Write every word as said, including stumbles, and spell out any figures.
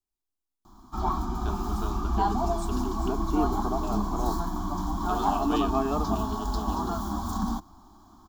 كان مثلا داخل في نص مليون. لا كتير بصراحة، حرام. العربية غيرها.